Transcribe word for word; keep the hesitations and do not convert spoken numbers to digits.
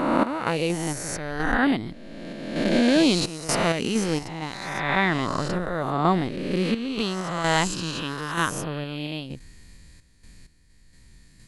I am so easily for a moment. Being less